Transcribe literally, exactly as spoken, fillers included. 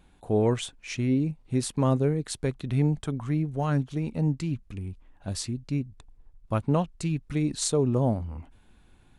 Of course, she, his mother, expected him to grieve wildly and deeply, as he did, but not deeply so long.